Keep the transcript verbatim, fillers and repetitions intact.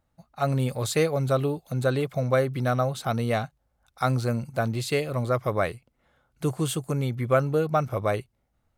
आंनि असे अनजालु अनजालि फंबाय बिनानाव सानैया आंजों दान्दिसे रंजाफाबाय दुखु सुखुनि बिबानबो बानफाबाय